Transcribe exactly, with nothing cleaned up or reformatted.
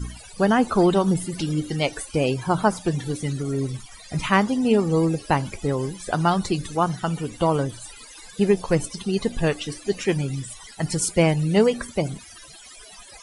When I called on Missus Lee the next day, her husband was in the room, and handing me a roll of bank bills amounting to one hundred dollars, he requested me to purchase the trimmings and to spare no expense.